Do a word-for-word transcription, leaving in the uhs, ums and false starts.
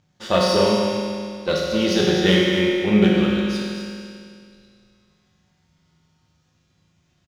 Fassung, dass diese Bedenken unbegründet sind.